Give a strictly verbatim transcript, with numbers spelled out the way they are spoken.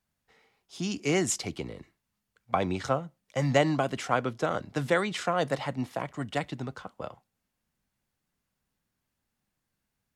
He is taken in by Micha and then by the tribe of Dan, the very tribe that had in fact rejected the Makallel.